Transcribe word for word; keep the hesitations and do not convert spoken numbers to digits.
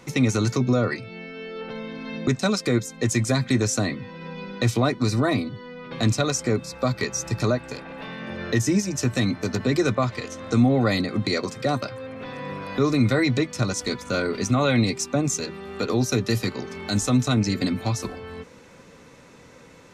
everything is a little blurry. With telescopes, it's exactly the same. If light was rain, and telescopes buckets to collect it, it's easy to think that the bigger the bucket, the more rain it would be able to gather. Building very big telescopes, though, is not only expensive, but also difficult, and sometimes even impossible.